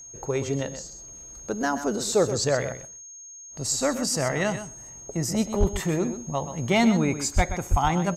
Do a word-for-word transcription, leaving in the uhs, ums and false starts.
equation is. But now for the surface area. The surface area is equal to, well, again, we expect to find the